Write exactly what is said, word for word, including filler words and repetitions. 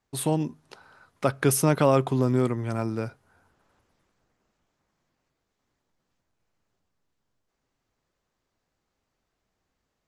Son dakikasına kadar kullanıyorum genelde.